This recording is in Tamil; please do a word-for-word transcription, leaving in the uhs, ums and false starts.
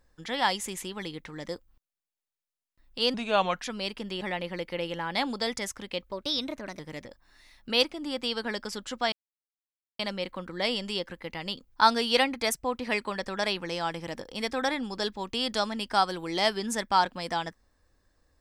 ஒன்றை ஐசிசி வெளியிட்டுள்ளது. இந்தியா மற்றும் மேற்கிந்திய அணிகளுக்கு இடையிலான முதல் டெஸ்ட் கிரிக்கெட் போட்டி இன்று தொடங்குகிறது. மேற்கிந்திய தீவுகளுக்கு சுற்றுப்பயணம் மேற்கொண்டுள்ள இந்திய கிரிக்கெட் அணி அங்கு இரண்டு டெஸ்ட் போட்டிகள் கொண்ட தொடரை விளையாடுகிறது. இந்த தொடரின் முதல் போட்டி டொமினிகாவில் உள்ள வின்சர் பார்க் மைதானத்தில்